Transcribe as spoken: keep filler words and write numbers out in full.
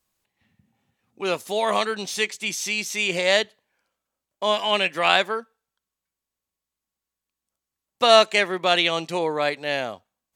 with a four hundred sixty c c head on, on a driver? Fuck everybody on tour right now.